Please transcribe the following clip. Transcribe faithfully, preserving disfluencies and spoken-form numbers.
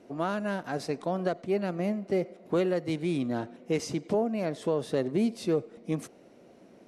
umana asseconda pienamente quella divina e si pone al suo servizio in